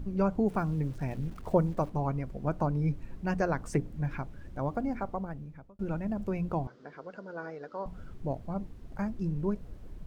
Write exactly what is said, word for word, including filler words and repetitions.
ยอดผู้ฟัง หนึ่งแสน คนต่อตอนเนี่ยผมว่าตอนนี้น่าจะหลักสิบนะครับแต่ว่าก็เนี่ยครับประมาณนี้ครับก็คือเราแนะนำตัวเองก่อนนะครับว่าทำอะไรแล้วก็บอกว่าอ้างอิงด้วย